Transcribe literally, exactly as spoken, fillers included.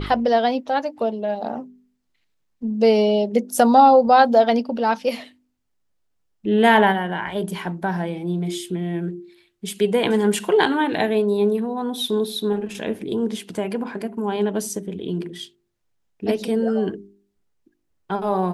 حب الأغاني بتاعتك ولا ب... بتسمعوا بعض أغانيكم بالعافية؟ لا لا لا لا، عادي حبها يعني، مش م... مش بيتضايق منها. مش كل انواع الاغاني يعني، هو نص نص، ملوش قوي في الانجليش، بتعجبه حاجات معينة بس في الانجليش. أكيد لكن اه. اه